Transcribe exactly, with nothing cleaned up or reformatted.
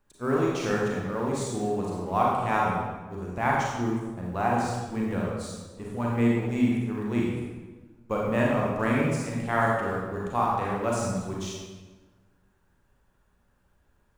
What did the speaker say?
Early church and early school was a log cabin with a thatched roof and latticed windows, if one may believe the relief. But men of brains and character were taught their lessons which